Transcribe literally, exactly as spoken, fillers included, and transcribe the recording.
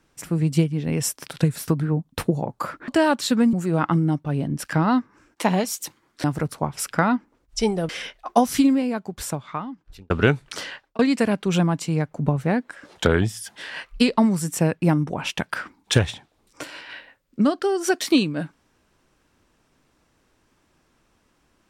wiedzieli, że jest tutaj w studiu tłok. O teatrze będzie mówiła Anna Pajęcka. Cześć. Anna Wrocławska. Dzień dobry. O filmie Jakub Socha. Dzień dobry. O literaturze Maciej Jakubowiak. Cześć. I o muzyce Jan Błaszczak. Cześć. No to zacznijmy.